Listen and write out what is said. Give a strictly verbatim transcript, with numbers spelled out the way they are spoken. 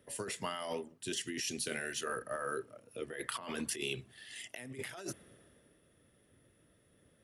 first mile distribution centers are, are a very common theme. And because